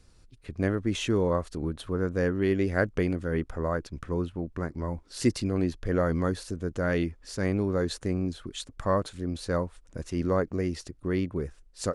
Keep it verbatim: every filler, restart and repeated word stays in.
You could never be sure afterwards whether there really had been a very polite and plausible Black Mole, sitting on his pillow most of the day, saying all those things which the part of himself that he liked least agreed with, such